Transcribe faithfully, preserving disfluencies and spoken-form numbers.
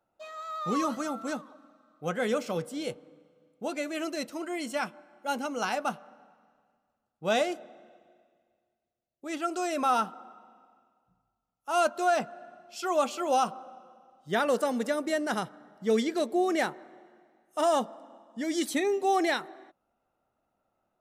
不用不用不用，我这儿有手机，我给卫生队通知一下，让他们来吧。喂，卫生队吗？啊，对，是我是我。雅鲁藏布江边呢，有一个姑娘，哦，有一群姑娘。